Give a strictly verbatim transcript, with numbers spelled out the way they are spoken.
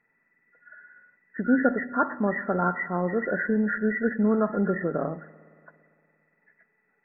Die Bücher des Patmos Verlagshauses erschienen schließlich nur noch in Düsseldorf.